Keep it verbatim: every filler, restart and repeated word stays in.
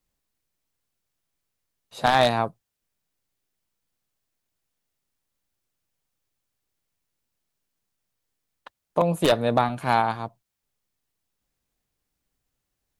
ใช่ครับต้องเสียบในบางคาครับ